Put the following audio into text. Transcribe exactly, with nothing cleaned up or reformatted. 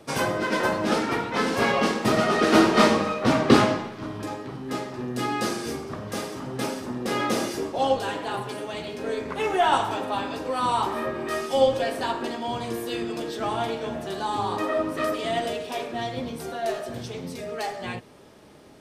All lined up in the waiting room, here we are for a photograph. All dressed up in a morning suit and we tried not to laugh. Since the early Cape Man in his spurs and a trip to Gretna.